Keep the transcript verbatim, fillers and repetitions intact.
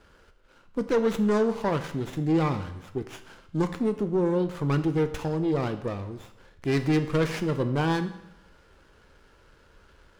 But there was no harshness in the eyes, which, looking at the world from under their tawny eyebrows, gave the impression of a man